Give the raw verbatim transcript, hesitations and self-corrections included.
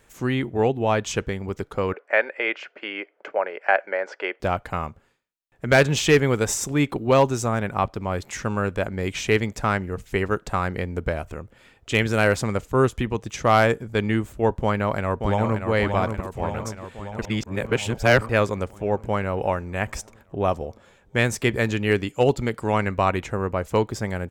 Free worldwide shipping with the code N H P twenty at manscaped dot com. Imagine shaving with a sleek, well-designed, and optimized trimmer that makes shaving time your favorite time in the bathroom. James and I are some of the first people to try the new four point oh and are blown away by the performance. These details on the four point oh are next level. Manscaped engineered the ultimate groin and body trimmer by focusing on a